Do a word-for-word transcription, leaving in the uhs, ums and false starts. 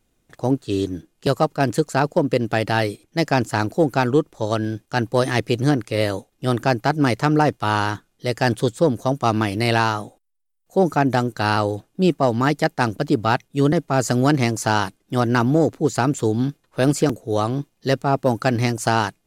ของจีนเกี่ยวกับการศึกษาความเป็นไปได้ในการสร้างโครงการลดพรการปล่อยอ้ายพิษเฮือนแก้วย้อนการตัดไม้ทำลายป่าและการสุดโทรมของป่าไม้ในลาวโครงการดังกล่าวมีเป้าหมายจัดตั้งปฏิบัติอยู่ในป่าสงวนแห่งชาติย้อนน้ำโม่ผู้สามสุมแขวงเชียงขวางและป่าป้องกันแห่งชาติ